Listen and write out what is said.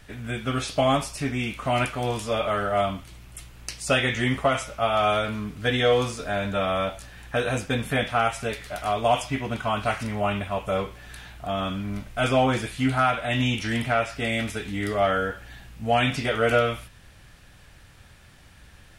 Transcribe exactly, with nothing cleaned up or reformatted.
the, the response to the Chronicles uh, or um, Sega Dream Quest uh, videos and uh, has, has been fantastic. Uh, lots of people have been contacting me wanting to help out. Um, as always, if you have any Dreamcast games that you are wanting to get rid of,